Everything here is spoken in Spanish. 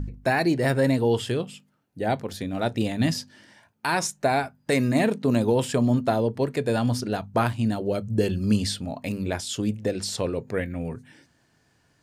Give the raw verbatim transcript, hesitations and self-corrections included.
ideas de negocios, ya por si no la tienes, hasta tener tu negocio montado, porque te damos la página web del mismo en la suite del Solopreneur.